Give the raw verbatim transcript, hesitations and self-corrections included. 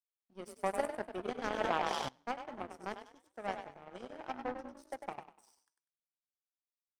I es posa a capella a la baixa, tal com els matxos que baten a l'era amb els ulls tapats.